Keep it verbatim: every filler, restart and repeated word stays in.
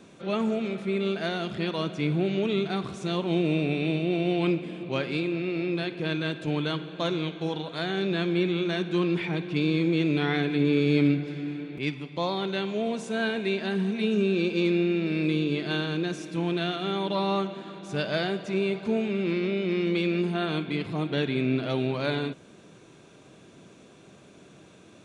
وهم في الآخرة هم الأخسرون وإنك لتلقى القرآن من لدن حكيم عليم إذ قال موسى لأهله إني آنست نارا سآتيكم منها بخبر أو آتيكم